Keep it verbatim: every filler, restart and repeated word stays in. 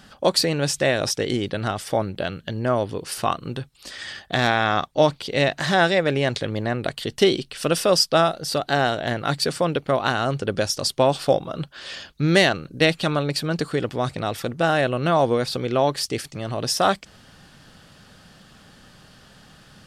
och så investeras det i den här fonden Novo Fund. Eh, och eh, här är väl egentligen min enda kritik. För det första så är en aktiefond är inte det bästa sparformen. Men det kan man liksom inte skylla på varken Alfred Berg eller Novo, eftersom i lagstiftningen har det sagt